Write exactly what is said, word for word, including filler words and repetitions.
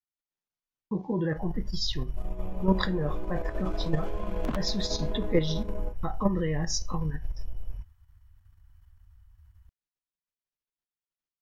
Au cours de la compétition, l'entraîneur Pat Cortina associe Tokaji à Andreas Hornat.